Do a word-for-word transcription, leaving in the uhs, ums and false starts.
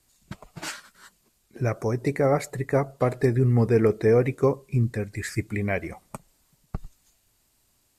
La poética gástrica parte de un modelo teórico interdisciplinario.